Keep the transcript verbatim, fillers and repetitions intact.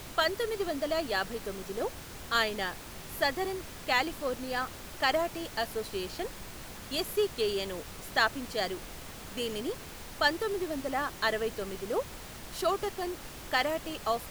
పంతొమ్మిది వందల యాభై తొమ్మిదిలో ఆయన సదరన్ కాలిఫోర్నియా కరాటే అసోసియేషన్, ఎస్సీకేఏను స్థాపించారు. దీనిని పంతొమ్మిది వందల అరవై తొమ్మిదిలో షోటోకన్ కరాటే ఆఫ్